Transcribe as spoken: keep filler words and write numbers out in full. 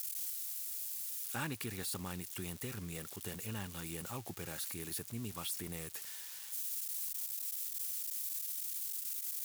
Äänikirjassa mainittujen termien, kuten eläinlajien alkuperäiskieliset nimivastineet,